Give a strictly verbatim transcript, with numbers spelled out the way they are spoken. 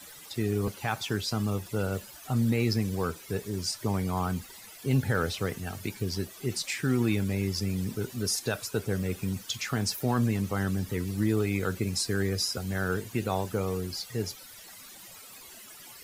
to capture some of the amazing work that is going on in Paris right now, because it, it's truly amazing the, the steps that they're making to transform the environment. They really are getting serious. Uh, Mayor Hidalgo is, is